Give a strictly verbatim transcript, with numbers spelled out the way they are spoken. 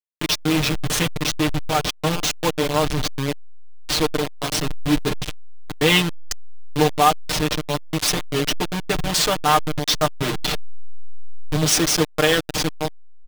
esteja, sempre esteve com as mãos poderosas dele sobre a nossa vida. Amém? Louvado seja o nome do Senhor. Estou muito emocionado nesta noite. Eu não sei se eu prezo, se eu não